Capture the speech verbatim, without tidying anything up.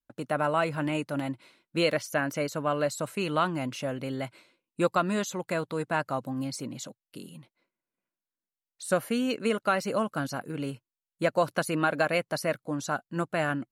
pitävä laiha neitonen vieressään seisovalle Sophie Langenschöldille, joka myös lukeutui pääkaupungin sinisukkiin. Sophie vilkaisi olkansa yli ja kohtasi Margareta serkkunsa nopean